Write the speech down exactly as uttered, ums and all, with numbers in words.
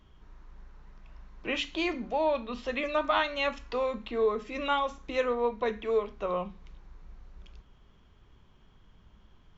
прыжки в воду соревнования в токио финал с первого потертого